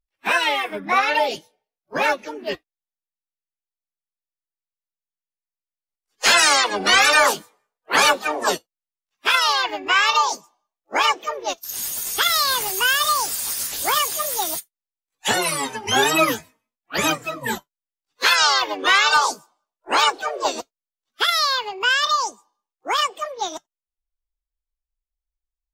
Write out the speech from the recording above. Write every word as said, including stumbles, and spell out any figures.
Hi, everybody. Welcome to... Hi, everybody. Welcome to... Hi, everybody. Welcome to... Hi, everybody. Welcome to... Hi, everybody. Welcome to... Hi, everybody. Welcome to... Hi, everybody. Welcome to...